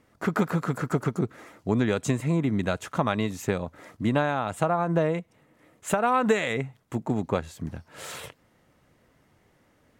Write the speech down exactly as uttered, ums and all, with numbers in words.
크크크크크크크. 오늘 여친 생일입니다. 축하 많이 해주세요. 미나야, 사랑한대. 사랑한대. 북구북구 하셨습니다.